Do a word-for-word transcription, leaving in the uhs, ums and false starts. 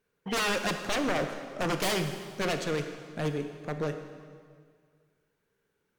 Be a, a prologue of a game, eventually, maybe, probably.